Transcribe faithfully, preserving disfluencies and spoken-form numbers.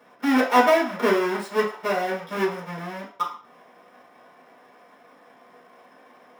Whoever goes with her gives me up.